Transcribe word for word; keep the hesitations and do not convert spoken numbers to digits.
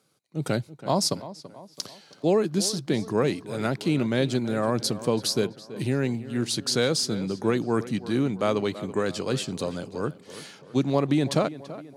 Okay. okay. Awesome. Awesome. Awesome. Lori, this has been great. And I can't imagine there aren't some folks that hearing your success and the great work you do, and by the way, congratulations on that work, wouldn't want to be in touch.